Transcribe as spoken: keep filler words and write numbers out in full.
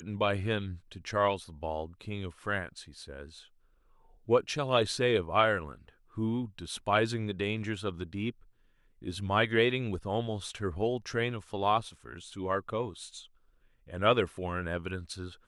Written by him to Charles the Bald, King of France, he says, "What shall I say of Ireland, who, despising the dangers of the deep, is migrating with almost her whole train of philosophers to our coasts, and other foreign evidences